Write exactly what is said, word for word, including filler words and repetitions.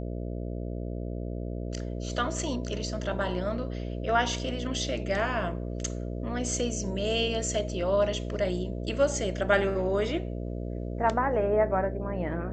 Estão sim, eles estão trabalhando. Eu acho que eles vão chegar umas seis e meia, sete horas por aí. E você, trabalhou hoje? Trabalhei agora de manhã.